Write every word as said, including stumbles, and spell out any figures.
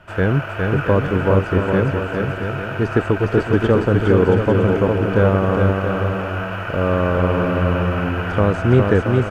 F M, patru Vați F M, este făcută special pentru Europa, pentru a putea uh, transmite